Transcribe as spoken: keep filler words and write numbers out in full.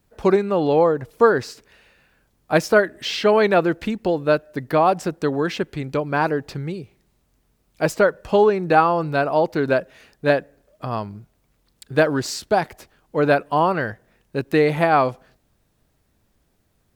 putting the Lord first, I start showing other people that the gods that they're worshiping don't matter to me. I start pulling down that altar, that that um, that respect or that honor that they have